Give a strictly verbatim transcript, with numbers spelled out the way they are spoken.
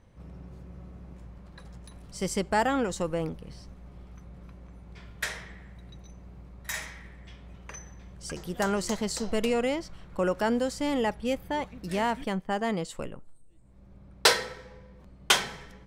Se separan los obenques. Se quitan los ejes superiores, colocándose en la pieza ya afianzada en el suelo.